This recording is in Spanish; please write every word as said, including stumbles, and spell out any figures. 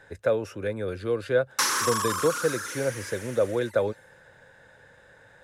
estado sureño de Georgia, donde dos elecciones de segunda vuelta hoy